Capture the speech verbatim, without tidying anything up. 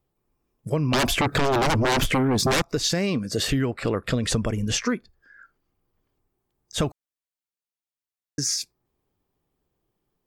One mobster killing another mobster is not the same as a serial killer killing somebody in the street. So,